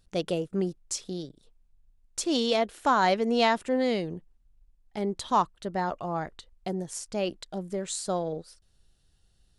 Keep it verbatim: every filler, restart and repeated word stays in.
They gave me tea. Tea at five in the afternoon, and talked about art and the state of their souls.